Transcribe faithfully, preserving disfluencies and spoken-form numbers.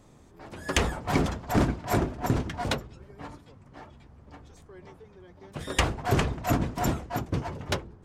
Just for anything that I can.